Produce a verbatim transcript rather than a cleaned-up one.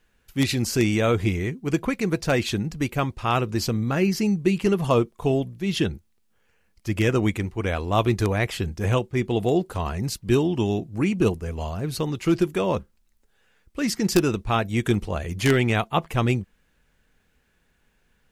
Vision C E O here with a quick invitation to become part of this amazing beacon of hope called Vision. Together we can put our love into action to help people of all kinds build or rebuild their lives on the truth of God. Please consider the part you can play during our upcoming